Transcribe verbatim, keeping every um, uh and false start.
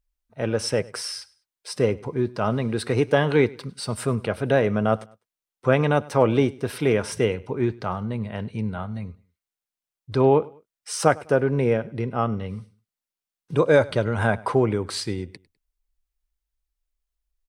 eller sex steg på utandning. Du ska hitta en rytm som funkar för dig, men att poängen är att ta lite fler steg på utandning än inandning. Då saktar du ner din andning. Då ökar du den här koldioxid